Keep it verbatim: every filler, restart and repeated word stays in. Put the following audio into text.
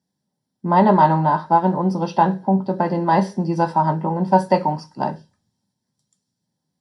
Meiner Meinung nach waren unsere Standpunkte bei den meisten dieser Verhandlungen fast deckungsgleich.